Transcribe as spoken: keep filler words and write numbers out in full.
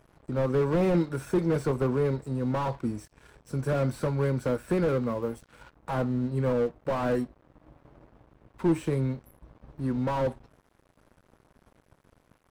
You know, the rim, the thickness of the rim in your mouthpiece. Sometimes some rims are thinner than others, and you know, by pushing your mouth